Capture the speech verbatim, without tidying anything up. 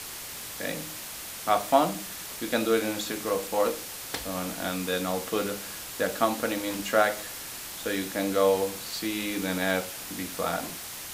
Okay, have fun. You can do it in a circle of fourth. So, and then I'll put the accompaniment track so you can go C, then F, B flat.